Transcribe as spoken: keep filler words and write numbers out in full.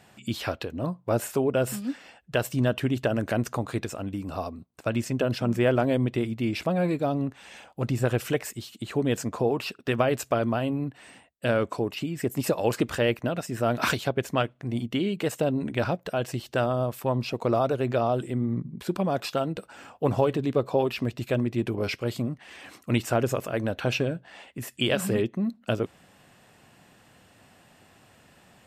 ich hatte, ne? War es so, dass, mhm. dass die natürlich dann ein ganz konkretes Anliegen haben. Weil die sind dann schon sehr lange mit der Idee schwanger gegangen und dieser Reflex, ich, ich hole mir jetzt einen Coach, der war jetzt bei meinen äh, Coaches jetzt nicht so ausgeprägt, ne? Dass sie sagen, ach, ich habe jetzt mal eine Idee gestern gehabt, als ich da vorm Schokoladeregal im Supermarkt stand und heute, lieber Coach, möchte ich gerne mit dir drüber sprechen und ich zahle das aus eigener Tasche, ist eher mhm. selten. Also